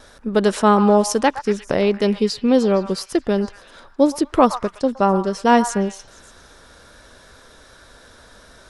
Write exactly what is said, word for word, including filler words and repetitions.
But a far more seductive bait than his miserable stipend was the prospect of boundless license.